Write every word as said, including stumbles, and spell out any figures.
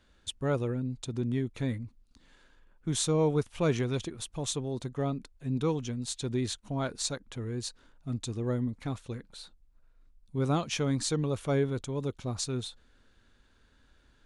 his brethren to the new king, who saw with pleasure that it was possible to grant indulgence to these quiet sectaries and to the Roman Catholics, without showing similar favour to other classes.